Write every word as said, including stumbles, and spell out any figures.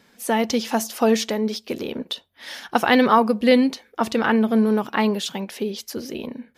seitig fast vollständig gelähmt. Auf einem Auge blind, auf dem anderen nur noch eingeschränkt fähig zu sehen.